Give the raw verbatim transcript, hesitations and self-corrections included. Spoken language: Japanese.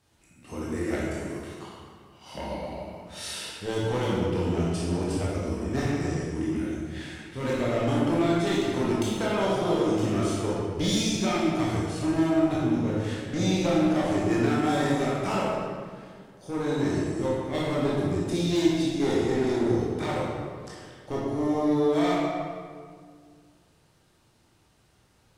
これで焼いてるわけか。はあ。えー、これも友達の大阪通りね、えー、売りぐらい。それから元町駅、この北の方行きますと、ビーガンカフェ、そのなんかビーガンカフェで名前がタロ。これね、アルファベットで ティーエイチエーエルオー タロ。ここは